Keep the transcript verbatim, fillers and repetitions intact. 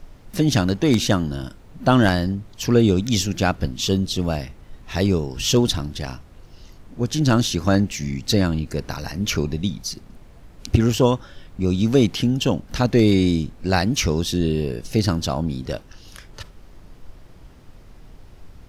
分享的对象呢，当然除了有艺术家本身之外，还有收藏家。我经常喜欢举这样一个打篮球的例子，比如说有一位听众，他对篮球是非常着迷的，